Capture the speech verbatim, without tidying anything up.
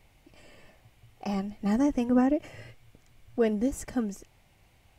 And now that I think about it, when this comes